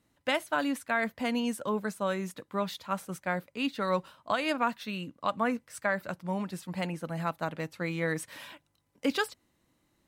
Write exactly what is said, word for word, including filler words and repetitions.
Best value scarf, pennies, oversized brush tassel scarf, eight euro. I have actually, my scarf at the moment is from Pennies and I have that about three years. It just,